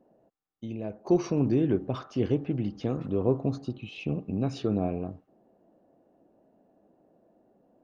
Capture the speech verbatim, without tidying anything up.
Il a cofondé le Parti républicain de reconstitution nationale.